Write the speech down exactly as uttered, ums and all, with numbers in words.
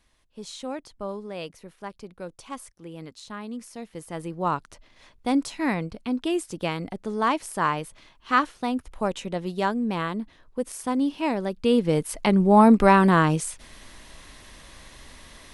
His short bow legs reflected grotesquely in its shining surface as he walked, then turned and gazed again at the life-size, half-length portrait of a young man with sunny hair like David's and warm brown eyes.